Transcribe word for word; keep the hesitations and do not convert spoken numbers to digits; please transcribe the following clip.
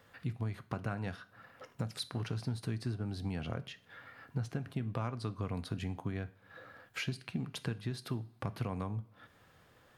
i w moich badaniach nad współczesnym stoicyzmem zmierzać. Następnie bardzo gorąco dziękuję wszystkim czterdziestu patronom